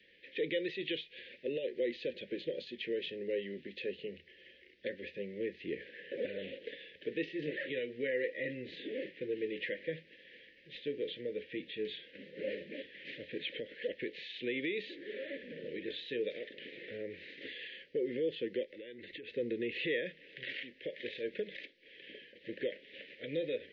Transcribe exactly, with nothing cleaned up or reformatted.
Again, this is just a lightweight setup. It's not a situation where you would be taking everything with you. Um, but this isn't, you know, where it ends for the Mini Trekker. It's still got some other features um, up its up its sleeveys. Let me just seal that up. Um, what we've also got then, just underneath here, if you pop this open, we've got another